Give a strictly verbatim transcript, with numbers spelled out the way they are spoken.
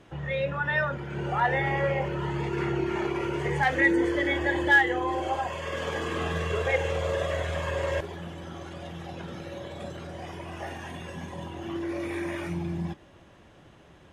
three in one na yun. Bale, six hundred sixty liters na yung lupit.